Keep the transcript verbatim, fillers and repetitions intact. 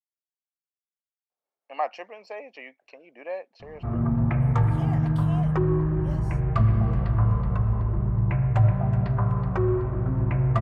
Am I tripping, Sage? Are you, can you do that? Seriously? Yeah, I can. Yes.